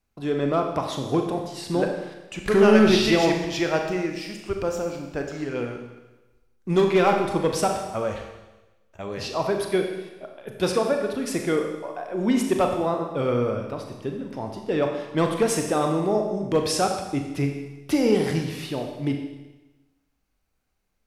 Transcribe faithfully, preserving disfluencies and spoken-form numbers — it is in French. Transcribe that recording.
du M M A par son retentissement. Là, tu peux me la répéter, j'ai, j'ai, j'ai raté juste le passage où tu as dit... Euh... Nogueira contre Bob Sapp. Ah ouais. Ah ouais. En fait, parce que... Parce qu'en fait, le truc, c'est que... Oui, c'était pas pour un... Euh, attends, c'était peut-être même pour un titre, d'ailleurs. Mais en tout cas, c'était un moment où Bob Sapp était terrifiant. Mais